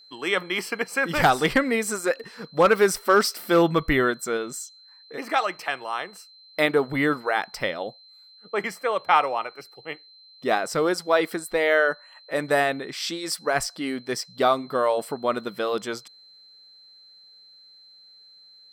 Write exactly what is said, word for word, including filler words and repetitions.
Liam Neeson is in this? Yeah, Liam Neeson is one of his first film appearances. He's got like ten lines. And a weird rat tail. Like, he's still a Padawan at this point. Yeah, so his wife is there, and then she's rescued this young girl from one of the villages.